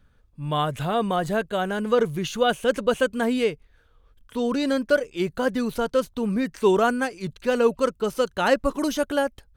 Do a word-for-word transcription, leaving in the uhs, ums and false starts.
माझा माझ्या कानांवर विश्वासच बसत नाहीये! चोरीनंतर एका दिवसातच तुम्ही चोरांना इतक्या लवकर कसं काय पकडू शकलात?